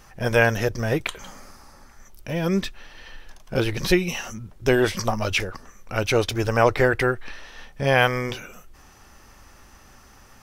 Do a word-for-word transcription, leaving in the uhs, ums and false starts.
and then hit make. And as you can see, there's not much here. I chose to be the male character, and